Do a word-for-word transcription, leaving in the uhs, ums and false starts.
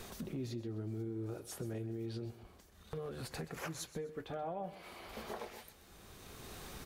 easy to remove, that's the main reason. And I'll just take a piece of paper towel.